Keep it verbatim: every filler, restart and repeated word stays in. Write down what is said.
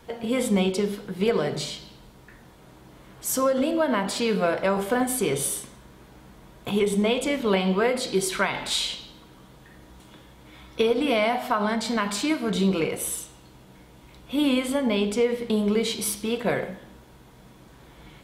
his native village. Sua língua nativa é o francês. His native language is French. Ele é falante nativo de inglês. He is a native English speaker.